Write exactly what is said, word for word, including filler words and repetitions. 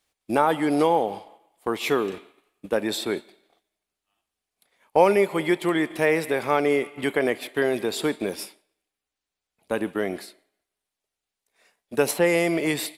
Now you know for sure that it's sweet. Only when you truly taste the honey, you can experience the sweetness that it brings. The same is